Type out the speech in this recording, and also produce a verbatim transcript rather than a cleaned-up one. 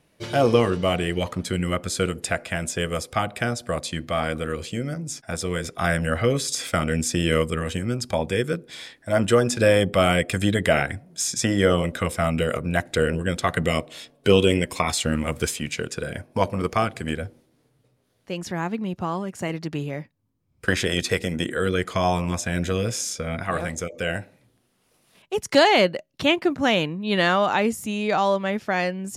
Hello, everybody. Welcome to a new episode of Tech Can't Save Us podcast, brought to you by Literal Humans. As always, I am your host, founder and C E O of Literal Humans, Paul David, and I'm joined today by Kavita Ghai, C E O and co-founder of Nectar, and we're going to talk about building the classroom of the future today. Welcome to the pod, Kavita. Thanks for having me, Paul. Excited to be here. Appreciate you taking the early call in Los Angeles. Uh, how are yeah. things out there? It's good. Can't complain. You know, I see all of my friends